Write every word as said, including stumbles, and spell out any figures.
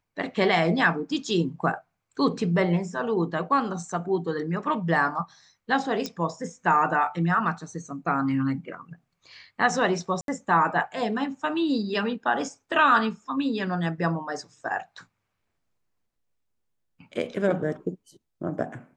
perché lei ne ha avuti cinque, tutti belli in salute. Quando ha saputo del mio problema, la sua risposta è stata, e mia mamma ha sessanta anni, non è grande, la sua risposta è stata, eh, ma in famiglia mi pare strano, in famiglia non ne abbiamo mai sofferto. E vabbè, vabbè.